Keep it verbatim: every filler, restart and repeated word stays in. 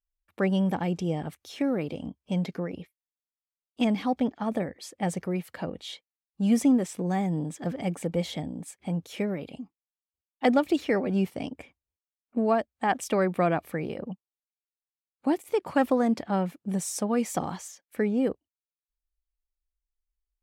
bringing the idea of curating into grief, and helping others as a grief coach, using this lens of exhibitions and curating. I'd love to hear what you think, what that story brought up for you. What's the equivalent of the soy sauce for you?